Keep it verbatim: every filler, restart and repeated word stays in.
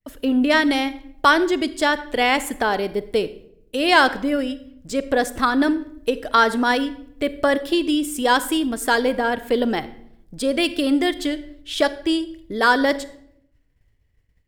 of India ने पंज बिच्चा त्रै सितारे दित्ते, एह् आखदे होई जे प्रस्थानम इक आजमाई ते परखी दी सियासी मसालेदार फिल्म ऐ जेह्दे केंद्र च शक्ति, लालच